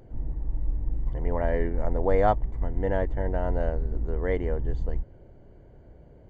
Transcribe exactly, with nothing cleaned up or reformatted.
I mean, when I, on the way up, the minute I turned on the, the radio, just like,